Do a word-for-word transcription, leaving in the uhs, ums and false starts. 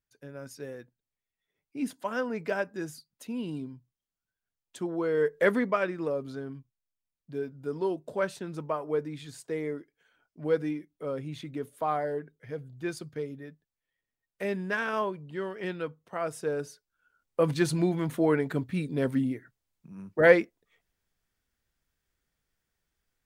and I said, he's finally got this team to where everybody loves him. The the little questions about whether he should stay or whether uh, he should get fired have dissipated. And now you're in the process of just moving forward and competing every year, mm-hmm. right?